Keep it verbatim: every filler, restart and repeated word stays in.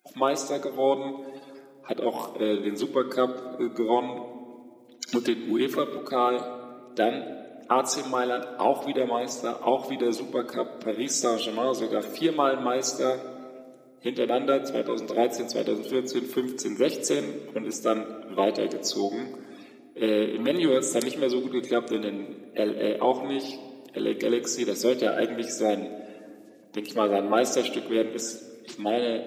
auch Meister geworden, hat auch äh, den Supercup äh, gewonnen und den UEFA-Pokal. Dann A C Mailand, auch wieder Meister, auch wieder Supercup, Paris Saint-Germain, sogar viermal Meister hintereinander, zweitausenddreizehn, zweitausendvierzehn, fünfzehn, sechzehn und ist dann weitergezogen. Äh, Im Menu hat es dann nicht mehr so gut geklappt, in den L A auch nicht. L A Galaxy, das sollte ja eigentlich sein, denke ich mal, sein Meisterstück werden, ist, ich meine,